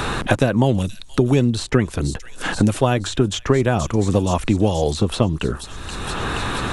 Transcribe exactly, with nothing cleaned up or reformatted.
At that moment, the wind strengthened, and the flag stood straight out over the lofty walls of Sumter.